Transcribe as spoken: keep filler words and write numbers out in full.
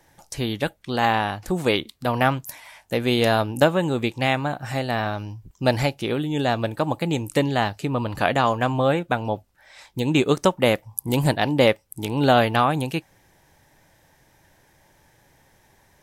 thì rất là thú vị đầu năm. Tại vì đối với người Việt Nam á, hay là mình hay kiểu như là mình có một cái niềm tin là khi mà mình khởi đầu năm mới bằng một những điều ước tốt đẹp, những hình ảnh đẹp, những lời nói, những cái